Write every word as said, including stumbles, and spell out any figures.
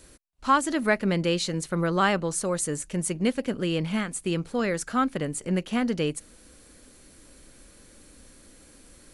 Positive recommendations from reliable sources can significantly enhance the employer's confidence in the candidate's